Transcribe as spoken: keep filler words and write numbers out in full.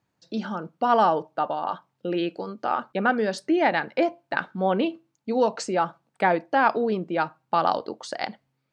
ihan palauttavaa liikuntaa. Ja mä myös tiedän, että moni juoksija käyttää uintia palautukseen.